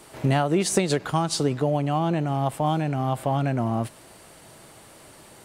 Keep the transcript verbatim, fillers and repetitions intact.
Now these things are constantly going on and off, on and off, on and off.